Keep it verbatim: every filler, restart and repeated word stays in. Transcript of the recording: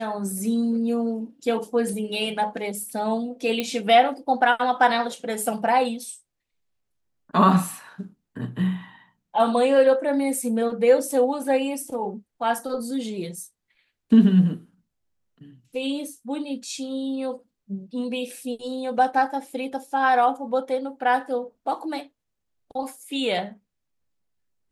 feijãozinho que eu cozinhei na pressão, que eles tiveram que comprar uma panela de pressão para isso. Nossa. A mãe olhou para mim assim, meu Deus, você usa isso quase todos os dias. Fiz bonitinho, em bifinho, batata frita, farofa, botei no prato, eu, pode comer, confia.